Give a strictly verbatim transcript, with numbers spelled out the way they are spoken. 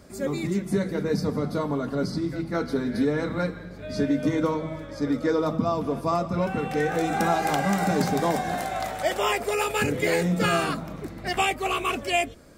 Notizia che adesso facciamo la classifica, c'è il G R, se vi chiedo, se vi chiedo l'applauso fatelo perché entra, no, non adesso, dopo. E vai con la marchetta! E vai con la marchetta!